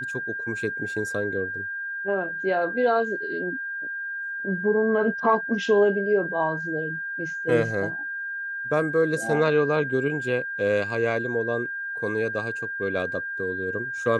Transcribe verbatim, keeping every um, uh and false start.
Birçok okumuş etmiş insan gördüm. Evet ya biraz e, burunları kalkmış olabiliyor bazıların ister Hı hı. istemez. Ben böyle Ya senaryolar görünce e, hayalim olan konuya daha çok böyle adapte oluyorum. Şu an